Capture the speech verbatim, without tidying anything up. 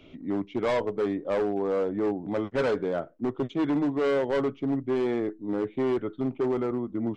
یو چراغ دی او یو ملګری دی نو که چیرې موږ غواړو چې موږ د ښې راتلونکي ولرو د